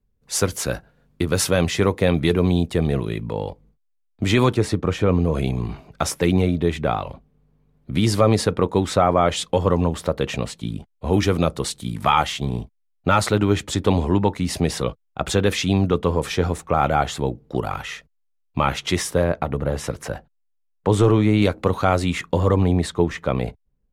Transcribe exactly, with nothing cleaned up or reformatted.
Srdce, i ve svém širokém vědomí tě miluji, Bo. V životě si prošel mnohým a stejně jdeš dál. Výzvami se prokousáváš s ohromnou statečností, houževnatostí, vášní. Následuješ přitom hluboký smysl a především do toho všeho vkládáš svou kuráž. Máš čisté a dobré srdce. Pozoruji, jak procházíš ohromnými zkouškami